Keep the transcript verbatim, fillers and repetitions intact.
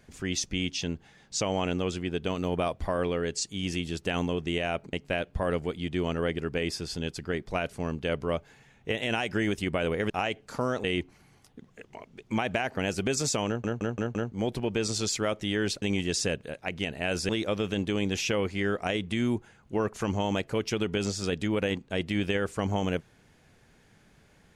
free speech and so on. And those of you that don't know about Parler, it's easy. Just download the app, make that part of what you do on a regular basis, and it's a great platform, Deborah. And, and I agree with you, by the way. I currently, my background as a business owner, multiple businesses throughout the years, I think you just said, again, as other than doing the show here, I do work from home. I coach other businesses. I do what I, I do there from home. And